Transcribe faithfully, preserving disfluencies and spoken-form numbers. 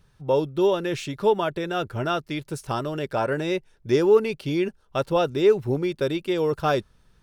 બૌદ્ધો અને શીખો માટેના ઘણા તીર્થસ્થાનોને કારણે દેવોની ખીણ અથવા દેવ ભૂમિ તરીકે ઓળખાય